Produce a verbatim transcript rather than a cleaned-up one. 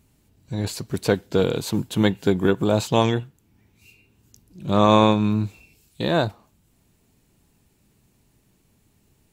I guess to protect the some to make the grip last longer. Um, yeah.